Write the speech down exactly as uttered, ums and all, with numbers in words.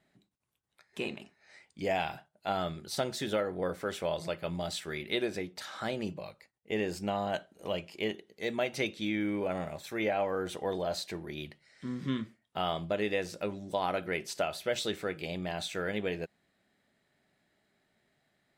gaming. Yeah. Um, Sun Tzu's Art of War, first of all, is like a must read. It is a tiny book. It is not like it, it might take you, I don't know, three hours or less to read. Mm-hmm. Um, but it has a lot of great stuff, especially for a game master or anybody that